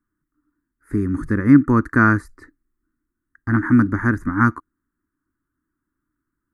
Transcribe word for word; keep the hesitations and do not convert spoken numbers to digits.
في مخترعين بودكاست. أنا محمد بحارث معاكم.